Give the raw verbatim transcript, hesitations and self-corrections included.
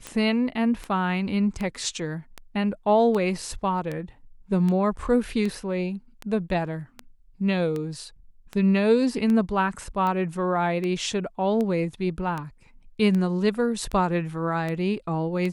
thin and fine in texture, and always spotted. The more profusely, the better. Nose. The nose in the black-spotted variety should always be black. In the liver-spotted variety, always